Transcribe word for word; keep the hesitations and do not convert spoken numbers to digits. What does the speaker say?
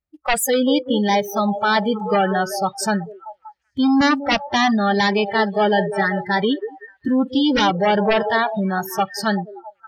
कसैले तिनलाई सम्पादित गर्न सक्छन्। तिनमा पत्ता नलागेका गलत जानकारी, त्रुटि वा बर्बरता हुन सक्छन्।